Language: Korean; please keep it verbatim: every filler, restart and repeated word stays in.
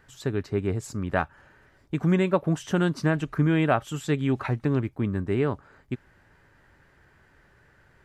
압수수색을 재개했습니다. 이 국민의힘과 공수처는 지난주 금요일 압수수색 이후 갈등을 빚고 있는데요.